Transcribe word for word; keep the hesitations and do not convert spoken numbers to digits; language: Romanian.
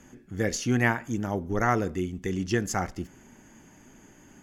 versiunea inaugurală de inteligență artificială